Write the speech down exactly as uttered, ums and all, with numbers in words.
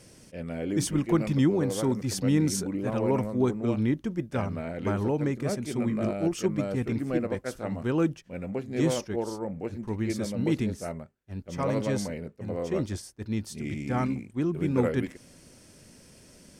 This will continue, and so this means that a lot of work will need to be done by lawmakers, and so we will also be getting feedbacks from village, districts, and provinces meetings, and challenges and changes that needs to be done will be noted.